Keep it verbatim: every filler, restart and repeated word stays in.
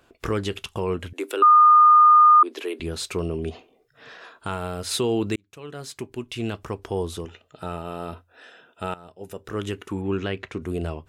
project called Develop with Radio Astronomy. Uh, so they told us to put in a proposal uh, uh, of a project we would like to do in our